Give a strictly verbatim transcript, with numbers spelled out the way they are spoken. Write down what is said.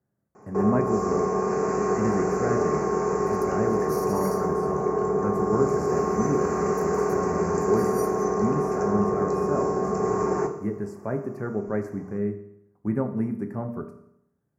And then Michael's like, it is a tragedy. A guy with a song for himself. But the worst is that we are voices. We silence ourselves. Yet despite the terrible price we pay, we don't leave the comfort.